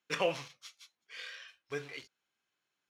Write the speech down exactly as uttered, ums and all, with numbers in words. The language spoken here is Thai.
ลมมึงไอ้